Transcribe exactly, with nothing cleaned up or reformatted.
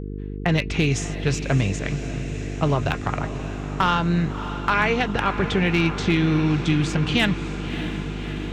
and it tastes just amazing. I love that product. Um, I had the opportunity to do some canned